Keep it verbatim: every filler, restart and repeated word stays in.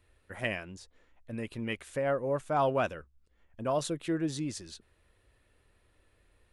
their hands, and they can make fair or foul weather, and also cure diseases.